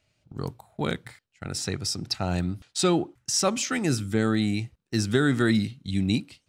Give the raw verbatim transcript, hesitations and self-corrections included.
real quick, trying to save us some time. So Substring is very, is very, very unique